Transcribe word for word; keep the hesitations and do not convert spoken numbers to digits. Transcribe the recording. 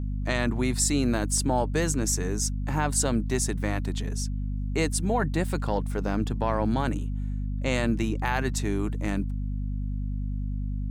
And we've seen that small businesses have some disadvantages. It's more difficult for them to borrow money, and the attitude and